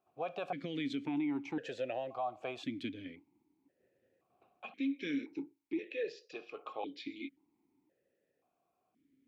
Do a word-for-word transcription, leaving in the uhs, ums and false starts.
What difficulties, if any, are churches in Hong Kong facing today? I think the, the biggest difficulty